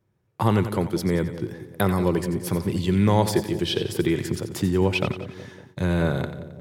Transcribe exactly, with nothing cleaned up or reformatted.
Han är kompis med en han var liksom tillsammans med i gymnasiet i och för sig, så det är liksom så här tio år sedan. Eh,